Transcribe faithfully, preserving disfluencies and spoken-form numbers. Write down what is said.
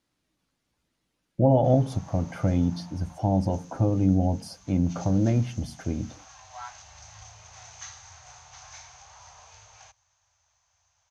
Waller also portrayed the father of Curly Watts in "Coronation Street".